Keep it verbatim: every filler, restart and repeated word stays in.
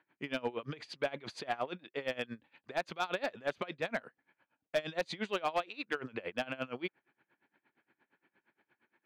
you know, a mixed bag of salad, and that's about it. That's my dinner. And that's usually all I eat during the day. Now, in the week,